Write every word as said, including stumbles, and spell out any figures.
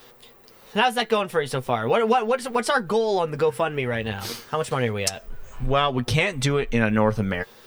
How's that going for you so far? What what what's what's our goal on the GoFundMe right now? How much money are we at? Well, we can't do it in a North America